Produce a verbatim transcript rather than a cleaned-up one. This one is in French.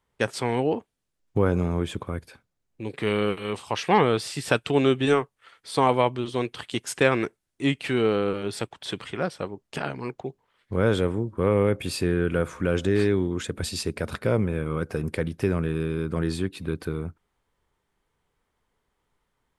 quatre cents euros. Ouais, non, oui, c'est correct. Donc euh, franchement, euh, si ça tourne bien sans avoir besoin de trucs externes et que euh, ça coûte ce prix-là, ça vaut carrément le coup. Ouais, j'avoue. Ouais, ouais, ouais. Puis c'est la Full H D ou je sais pas si c'est quatre K, mais euh, ouais, t'as une qualité dans les, dans les yeux qui doit être. euh,